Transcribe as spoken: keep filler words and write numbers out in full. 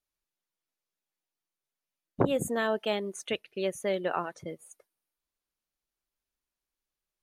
He is now again strictly a solo artist.